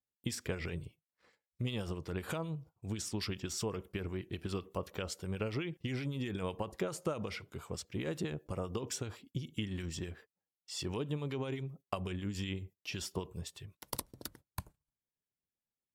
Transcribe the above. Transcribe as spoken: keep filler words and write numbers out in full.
искажений. Меня зовут Алихан, вы слушаете сорок первый эпизод подкаста «Миражи», еженедельного подкаста об ошибках восприятия, парадоксах и иллюзиях. Сегодня мы говорим об иллюзии частотности.